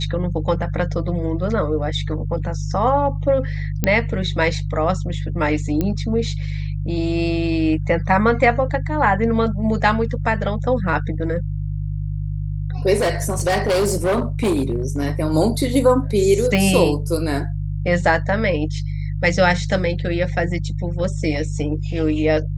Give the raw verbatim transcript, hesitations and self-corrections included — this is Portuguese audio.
acho que eu não vou contar para todo mundo, não. Eu acho que eu vou contar só pro, né, para os mais próximos, para os mais íntimos, e tentar manter a boca calada e não mudar muito o padrão tão rápido, né? Pois é, porque senão você vai atrair os vampiros, né? Tem um monte de vampiro Sim, solto, né? Exatamente. Mas eu acho também que eu ia fazer tipo você, assim. Eu ia